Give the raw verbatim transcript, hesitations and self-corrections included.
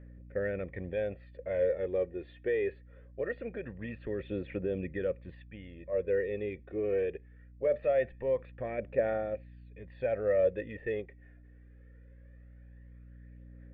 Current, I'm convinced. I, I love this space. What are some good resources for them to get up to speed? Are there any good websites, books, podcasts, et cetera that you think